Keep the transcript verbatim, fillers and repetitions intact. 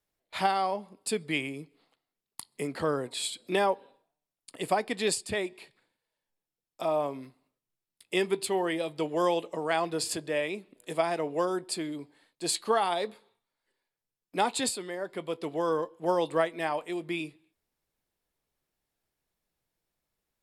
how to be encouraged. Now, if I could just take um, inventory of the world around us today, if I had a word to describe not just America, but the wor- world right now, it would be